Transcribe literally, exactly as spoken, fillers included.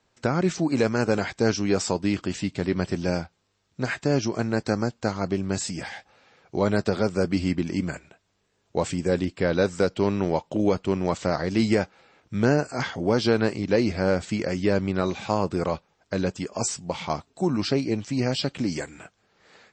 تعرف إلى ماذا نحتاج يا صديقي في كلمة الله؟ نحتاج أن نتمتع بالمسيح ونتغذى به بالإيمان، وفي ذلك لذة وقوة وفاعلية ما أحوجنا إليها في أيامنا الحاضرة التي أصبح كل شيء فيها شكليا.